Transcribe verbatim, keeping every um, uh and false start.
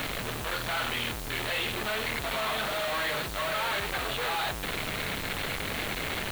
First time means, hey, you can make it. Come on, sorry, I'm sorry.